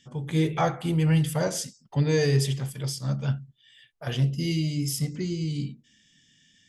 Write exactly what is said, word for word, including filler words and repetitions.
Porque aqui mesmo a gente faz assim, quando é Sexta-feira Santa, a gente sempre